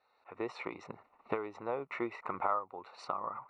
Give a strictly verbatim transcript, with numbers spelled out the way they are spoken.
For this reason, there is no truth comparable to sorrow.